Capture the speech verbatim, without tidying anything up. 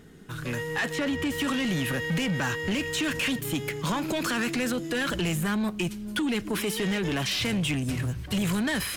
Actualité sur le livre, débat, lecture critique, rencontre avec les auteurs, les amants et tous les professionnels de la chaîne du livre. Livre neuf,